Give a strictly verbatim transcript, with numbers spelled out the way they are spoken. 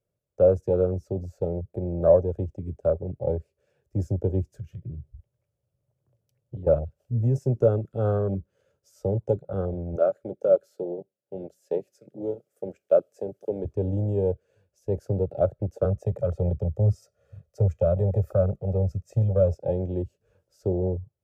da ist ja dann sozusagen genau der richtige Tag, um euch diesen Bericht zu schicken. Ja, wir sind dann am Sonntag am Nachmittag so um sechzehn Uhr vom Stadtzentrum mit der Linie sechshundertachtundzwanzig, also mit dem Bus, zum Stadion gefahren, und unser Ziel war es eigentlich, so